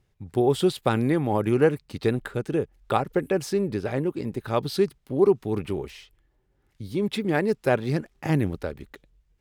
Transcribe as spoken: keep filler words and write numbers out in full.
بہٕ اوسُس پننہ ماڈیولر کچن خٲطرٕ کارپینٹر سٕنٛدۍ ڈیزائنک انتخابہٕ سۭتۍ پوٗرٕ پرجوش۔ یم چھ میانہ ترجیحن عین مطابق۔